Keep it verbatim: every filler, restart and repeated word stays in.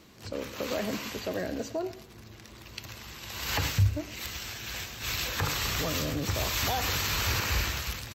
So we'll go ahead and put this over here on this one. One of them is off back.